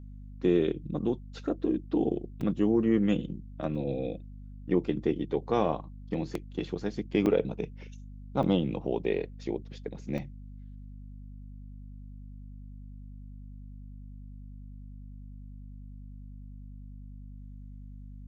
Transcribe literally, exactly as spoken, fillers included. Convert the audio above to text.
で、まあ、どっちかというと、まあ、上流メイン、あの、要件定義とか、基本設計、詳細設計ぐらいまでがメインの方で仕事してますね。